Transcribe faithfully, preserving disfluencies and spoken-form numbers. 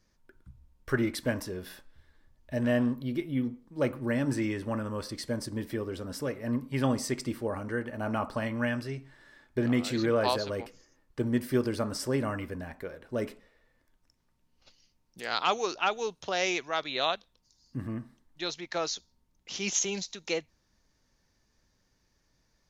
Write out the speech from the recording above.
pretty expensive. And then you get you like Ramsey is one of the most expensive midfielders on the slate, and he's only sixty-four hundred. And I'm not playing Ramsey, but it no, makes you realize impossible. that like the midfielders on the slate aren't even that good. Like, yeah, I will I will play Rabiot mm-hmm. just because he seems to get